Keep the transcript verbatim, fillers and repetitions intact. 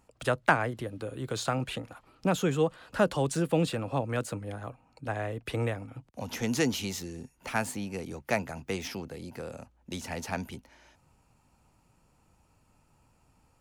比较大一点的一个商品啦。那所以说它的投资风险的话，我们要怎么样来评量呢？哦，权证其实它是一个有杠杆倍数的一个理财产品。